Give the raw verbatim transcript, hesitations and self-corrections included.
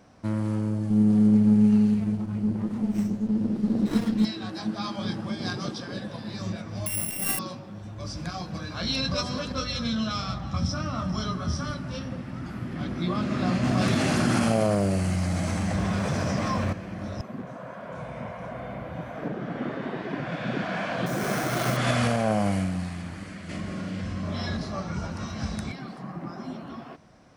Bien, acá estamos después de anoche haber comido un hermoso asado cocinado por el... Ahí en este momento viene una pasada, un vuelo rasante, activando la bomba de...